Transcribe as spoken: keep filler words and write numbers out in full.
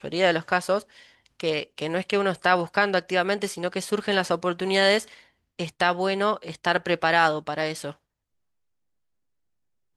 mayoría de los casos, que, que no es que uno está buscando activamente, sino que surgen las oportunidades, está bueno estar preparado para eso.